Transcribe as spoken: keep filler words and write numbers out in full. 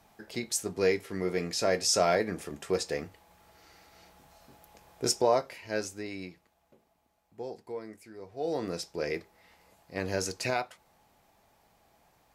It keeps the blade from moving side to side and from twisting. This block has the bolt going through a hole in this blade and has a tapped